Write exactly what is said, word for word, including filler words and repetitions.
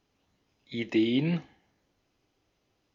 Ideen